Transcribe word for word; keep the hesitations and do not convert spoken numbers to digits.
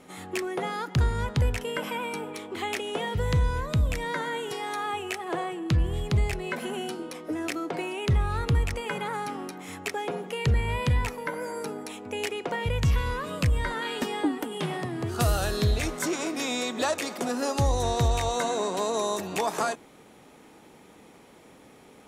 मुलाकात की है घड़ी अब आई आई आई आई नींद में भी लब पे नाम तेरा बन के मैं रहूं तेरी परछाई आई आई आई خليتيني بلا بك مهموم